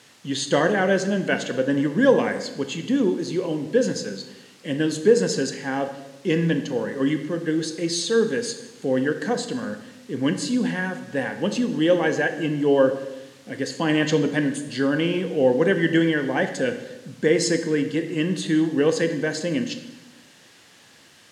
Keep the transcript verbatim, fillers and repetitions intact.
You start out as an investor, but then you realize what you do is you own businesses, and those businesses have inventory, or you produce a service for your customer. And once you have that, once you realize that in your, I guess, financial independence journey, or whatever you're doing in your life to basically get into real estate investing and